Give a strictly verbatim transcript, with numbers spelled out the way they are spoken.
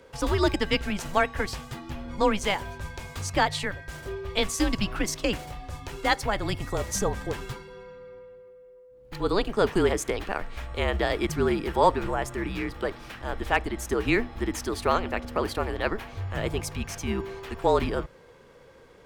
So we look at the victories of Mark Kersey, Lori Zaff, Scott Sherman, and soon-to-be Chris Cable. That's why the Lincoln Club is so important. Well, the Lincoln Club clearly has staying power, and uh, it's really evolved over the last thirty years, but uh, the fact that it's still here, that it's still strong, in fact, it's probably stronger than ever, uh, I think speaks to the quality of